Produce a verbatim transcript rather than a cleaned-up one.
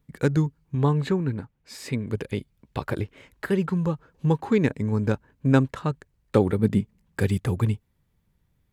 ꯑꯗꯨ ꯃꯥꯡꯖꯧꯅꯅ ꯁꯤꯡꯕꯗ ꯑꯩ ꯄꯥꯈꯠꯂꯤ꯫ ꯀꯔꯤꯒꯨꯝꯕ ꯃꯈꯣꯏꯅ ꯑꯩꯉꯣꯟꯗ ꯅꯝꯊꯥꯛ ꯇꯧꯔꯕꯗꯤ ꯀꯔꯤ ꯇꯧꯒꯅꯤ?